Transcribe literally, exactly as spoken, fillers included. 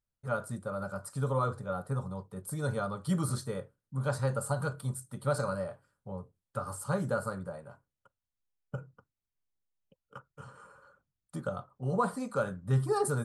がついたらなんか付きどころ悪くてから手の骨折って、次の日あのギブスして昔流行った三角筋つってきましたからね。もう、ダサいダサいみたいな。っていうか、オーバーヘッドキックはね、できないですよね。